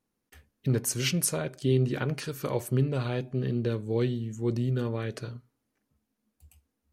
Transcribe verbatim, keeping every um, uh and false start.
In der Zwischenzeit gehen die Angriffe auf Minderheiten in der Vojvodina weiter.